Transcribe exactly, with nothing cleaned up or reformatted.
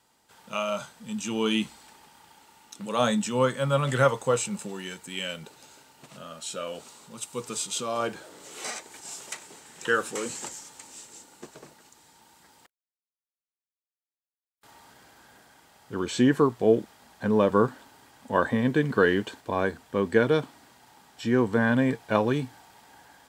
uh, enjoy what I enjoy, and then I'm going to have a question for you at the end. Uh, so let's put this aside carefully. The receiver bolt and lever are hand engraved by Bogetta Giovanni Elli